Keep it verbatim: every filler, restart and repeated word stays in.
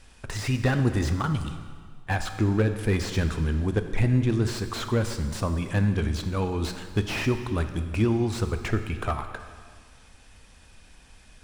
"What has he done with his money?" asked a red-faced gentleman with a pendulous excrescence on the end of his nose that shook like the gills of a turkey-cock.